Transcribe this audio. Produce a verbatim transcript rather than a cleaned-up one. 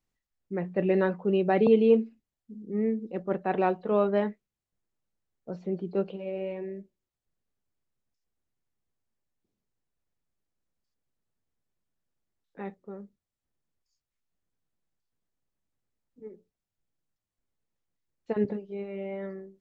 metterle in alcuni barili, mm, e portarle altrove. Ho sentito che... Ecco. Mm. Sento che